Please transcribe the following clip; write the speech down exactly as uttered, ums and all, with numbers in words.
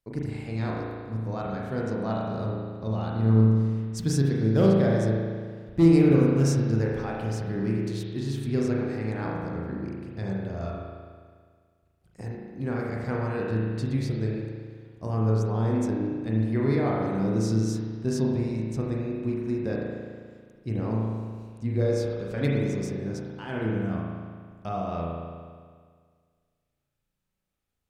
don't get to hang out with, with a lot of my friends a lot, a, a lot, you know, specifically those guys, and being able to listen to their podcast every week, it just it just feels like I'm hanging out with them every week, and uh, and you know, I, I kind of wanted to, to do something along those lines, and, and here we are. You know, this is this will be something weekly that, you know, you guys, if anybody's listening to this, I don't even know. Uh,